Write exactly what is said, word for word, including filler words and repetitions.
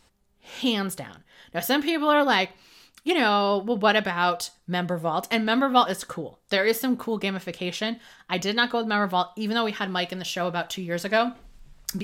Hands down. Now, some people are like, you know, well, what about Member Vault? And Member Vault is cool. There is some cool gamification. I did not go with Member Vault, even though we had Mike in the show about two years ago,